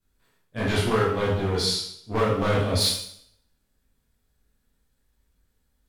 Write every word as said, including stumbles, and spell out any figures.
and just where it led to us, where it led us